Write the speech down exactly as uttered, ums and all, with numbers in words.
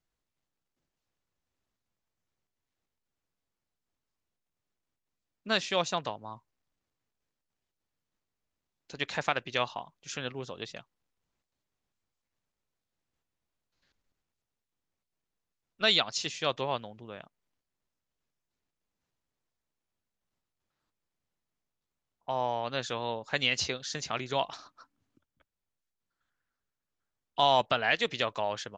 那需要向导吗？它就开发的比较好，就顺着路走就行。那氧气需要多少浓度的呀？哦，那时候还年轻，身强力壮。哦，本来就比较高是吧？